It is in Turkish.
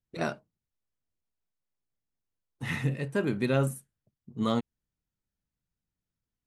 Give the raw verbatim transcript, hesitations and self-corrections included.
Ya e tabii biraz